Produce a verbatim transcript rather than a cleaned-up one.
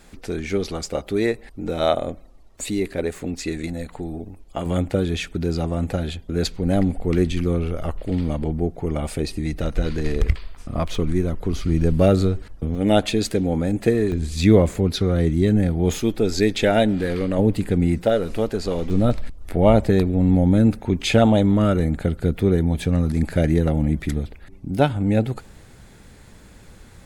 jos la statuie, dar fiecare funcție vine cu avantaje și cu dezavantaje. Le spuneam colegilor acum la Bobocu, la festivitatea de absolvirea cursului de bază, în aceste momente, Ziua Forțelor Aeriene, o sută zece ani de aeronautică militară, toate s-au adunat, poate un moment cu cea mai mare încărcătură emoțională din cariera unui pilot. Da, mi-aduc